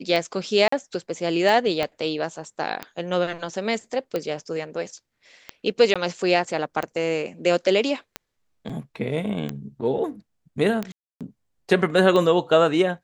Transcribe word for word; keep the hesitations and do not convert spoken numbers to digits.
ya escogías tu especialidad y ya te ibas hasta el noveno semestre, pues ya estudiando eso. Y pues yo me fui hacia la parte de, de hotelería. Ok. Oh, mira, siempre aprendes algo nuevo cada día.